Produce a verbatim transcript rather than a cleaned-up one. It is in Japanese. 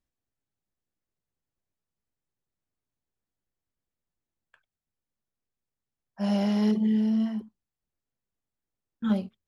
へえ。はい。